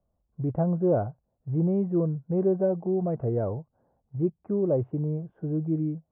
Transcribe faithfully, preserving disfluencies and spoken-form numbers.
बिथांजोआ जिनै जुन नैरोजा गु मायथाइयाव जिक्यू लाइसिनि सुजुगिरि